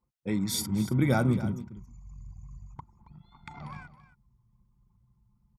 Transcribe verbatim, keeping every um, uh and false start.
É isso. Muito obrigado, meu querido.